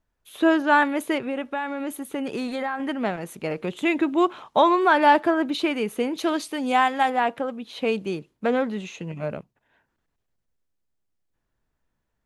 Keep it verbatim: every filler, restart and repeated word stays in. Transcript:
söz vermesi, verip vermemesi seni ilgilendirmemesi gerekiyor. Çünkü bu onunla alakalı bir şey değil. Senin çalıştığın yerle alakalı bir şey değil. Ben öyle düşünüyorum.